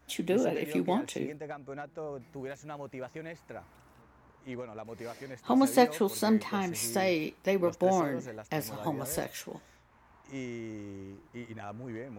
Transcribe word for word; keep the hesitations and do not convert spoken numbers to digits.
you do it if you want to. Homosexuals sometimes say they were born as a homosexual.